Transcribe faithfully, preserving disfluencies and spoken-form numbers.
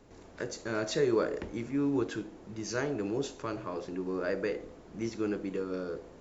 I uh I tell you what if you were to design the most fun house in the world I bet this gonna be the